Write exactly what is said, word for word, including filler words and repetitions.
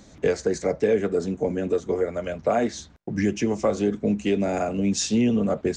esta estratégia das encomendas governamentais, o objetivo é fazer com que na, no ensino, na pesquisa,